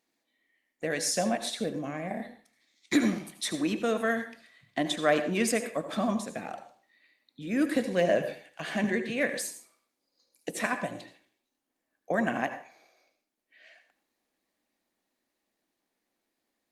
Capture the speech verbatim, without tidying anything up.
There is so much to admire, to weep over, and to write music or poems about. You could live a hundred years. It's happened, or not.